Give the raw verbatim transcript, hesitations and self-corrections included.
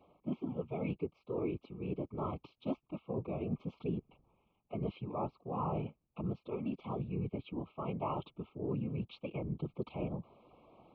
This is a very good story to read at night just before going to sleep. And if you ask why, I must only tell you that you will find out before you reach the end of the tale.